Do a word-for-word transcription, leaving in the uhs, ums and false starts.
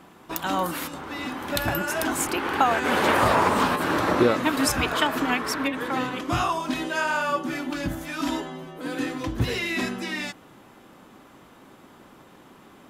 of a fantastic partnership. Yeah. I'm just a bit chuffed now because I'm going to cry.